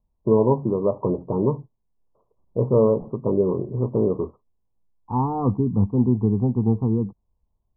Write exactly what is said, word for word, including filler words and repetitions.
nodos y los vas conectando. Eso, eso también, eso también lo uso. Ah, ok, bastante interesante, no sabía que